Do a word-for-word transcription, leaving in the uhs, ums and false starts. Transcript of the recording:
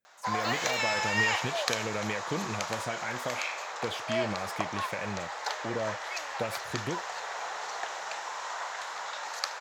mehr Mitarbeiter, mehr Schnittstellen oder mehr Kunden hat, was halt einfach das Spiel maßgeblich verändert. Oder das Produkt